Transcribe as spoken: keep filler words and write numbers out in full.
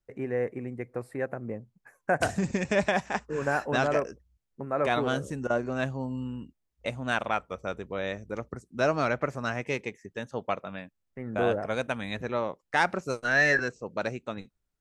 y le, y le inyectó SIDA también. Una, No, una, Ca- lo- una locura. Carmen sin duda alguna es un, es una rata, o sea, tipo, es de los, pers- de los mejores personajes que, que existen en South Park también. Sin Ca- duda. Creo que también es de los, cada personaje de South Park es icónico.